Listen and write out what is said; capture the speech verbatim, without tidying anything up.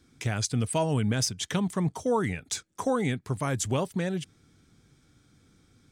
Cast and the following message come from Corient. Corient provides wealth management.